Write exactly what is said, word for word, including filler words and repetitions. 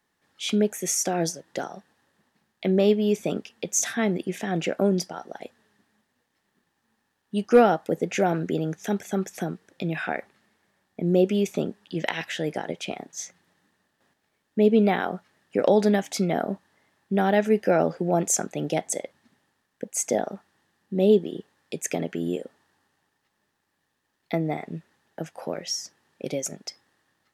She makes the stars look dull. And maybe you think it's time that you found your own spotlight. You grow up with a drum beating thump, thump, thump in your heart, and maybe you think you've actually got a chance. Maybe now you're old enough to know not every girl who wants something gets it, but still, maybe it's going to be you. And then, of course, it isn't.